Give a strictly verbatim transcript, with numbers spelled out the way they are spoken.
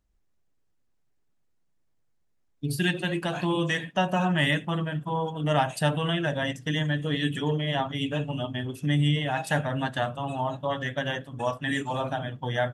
दूसरे तरीका तो देखता था मैं, पर मेरे को उधर अच्छा तो नहीं लगा। इसके लिए मैं तो ये जो मैं अभी इधर हूँ ना, मैं उसमें ही अच्छा करना चाहता हूँ। और तो और देखा जाए तो बॉस ने भी बोला था मेरे को यार,